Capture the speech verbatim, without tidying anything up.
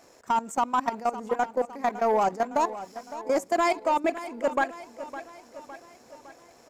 ਖਾਨਸਾਮਾ हैगा ਜਿਹੜਾ ਕੁੱਕ हैगा वो आ जाता। इस तरह ही कॉमिक फिगर बन